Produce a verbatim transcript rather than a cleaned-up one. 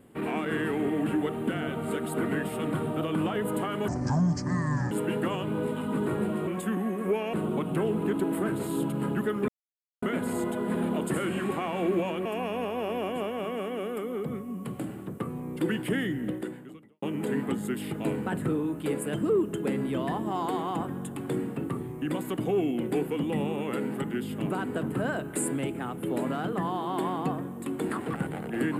I owe you a dad's explanation that a lifetime of duty has begun to walk. But don't get depressed, you can rest. I'll tell you how one to be king is a daunting position. But who gives a hoot when you're hot? He must uphold both the law and tradition. But the perks make up for a lot. In